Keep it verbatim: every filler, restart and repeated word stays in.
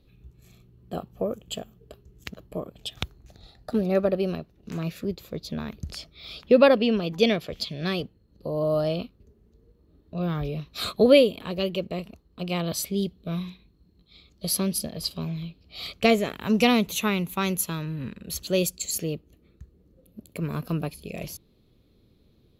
The pork chop. The pork chop. Come on, you're about to be my, my food for tonight. You're about to be my dinner for tonight, boy. Where are you? Oh, wait. I gotta get back. I gotta sleep, bro. The sunset is falling. Guys, I'm gonna try and find some place to sleep. Come on, I'll come back to you guys.